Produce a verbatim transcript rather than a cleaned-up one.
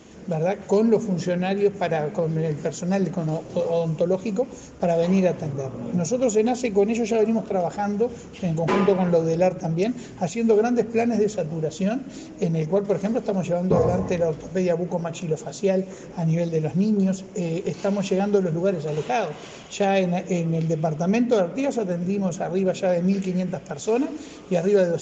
¿verdad?, con los funcionarios, para, con el personal odontológico para venir a atender. Nosotros en A C E con ellos ya venimos trabajando, en conjunto con lo del A R también, haciendo grandes planes de saturación, en el cual, por ejemplo, estamos llevando adelante la ortopedia bucomaxilofacial a nivel de los niños, eh, estamos llegando a los lugares alejados. Ya en, en el departamento de Artigas atendimos arriba ya de mil quinientas personas y arriba de